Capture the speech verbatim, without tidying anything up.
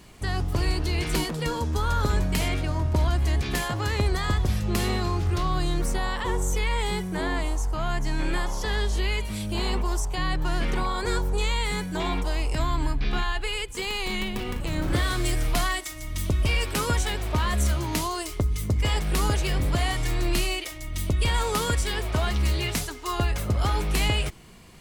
Так выглядит любовь, ведь любовь это война. Мы укроемся от всех, на исходе наша жизнь. И пускай патронов нет, но вдвоем мы победим. Нам не хватит игрушек, поцелуй, как ружья в этом мире. Я лучше только лишь с тобой, окей.